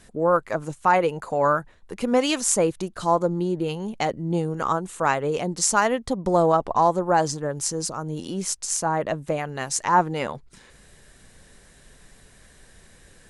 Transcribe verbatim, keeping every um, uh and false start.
work of the Fighting Corps, the Committee of Safety called a meeting at noon on Friday and decided to blow up all the residences on the east side of Van Ness Avenue.